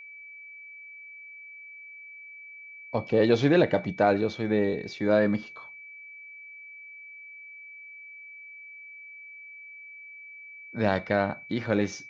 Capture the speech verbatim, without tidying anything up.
Ok, yo soy de la capital, yo soy de Ciudad de México. De acá, híjoles,